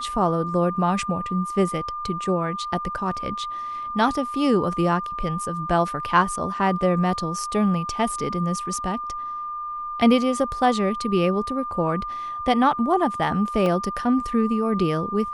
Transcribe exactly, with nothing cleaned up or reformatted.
followed Lord Marshmoreton's visit to George at the cottage. Not a few of the occupants of Belpher Castle had their mettle sternly tested in this respect, and it is a pleasure to be able to record that not one of them failed to come through the ordeal with